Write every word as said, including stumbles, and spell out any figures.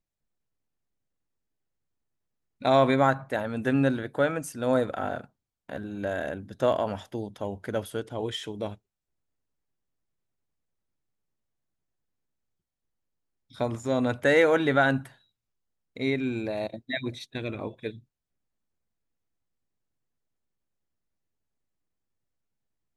اه بيبعت يعني من ضمن الريكويرمنتس اللي هو يبقى ال- البطاقة محطوطة وكده وصورتها وش وظهر. خلصانة. انت ايه؟ قول لي بقى انت، ايه اللي ناوي تشتغله او كده؟